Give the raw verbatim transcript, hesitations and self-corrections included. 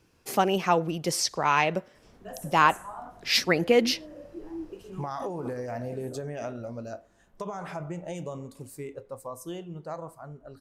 funny how we describe that shrinkage. معقولة يعني لجميع العملاء. طبعا حابين أيضا ندخل في التفاصيل ونتعرف عن